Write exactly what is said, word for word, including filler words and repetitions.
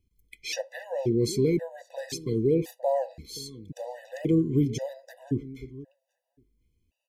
Shapiro was later replaced by Rolf Barnes, though he later rejoined the group.